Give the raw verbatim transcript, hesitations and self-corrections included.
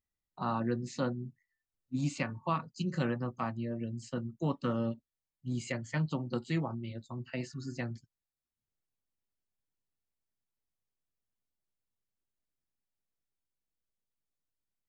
啊、人生理想化，尽可能的把你的人生过得你想象中的最完美的状态，是不是这样子？